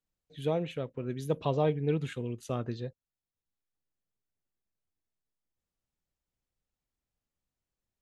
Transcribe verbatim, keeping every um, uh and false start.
Güzelmiş bak burada. Bizde pazar günleri duş olurdu sadece.